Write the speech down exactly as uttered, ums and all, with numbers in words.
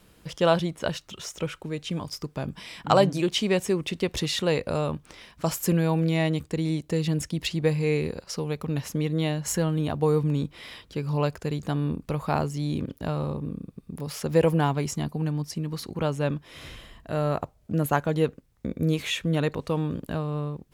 chtěla říct až tr- s trošku větším odstupem. Mm. Ale dílčí věci určitě přišly. Uh, fascinují mě některé ty ženský příběhy, jsou jako nesmírně silný a bojovný. Těch holek, který tam prochází, uh, se vyrovnávají s nějakou nemocí nebo s úrazem. Uh, a na základě nichž měli potom uh,